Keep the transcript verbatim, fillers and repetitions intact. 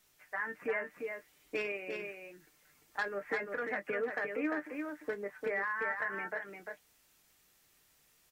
estancias, eh, a los centros aquí educativos, pues les queda también, también